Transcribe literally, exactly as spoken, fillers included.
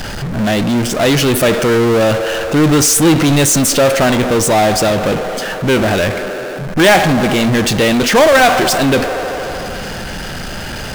And I usually, I usually fight through uh, through the sleepiness and stuff, trying to get those lives out, but a bit of a headache. Reacting to the game here today, and the Toronto Raptors end up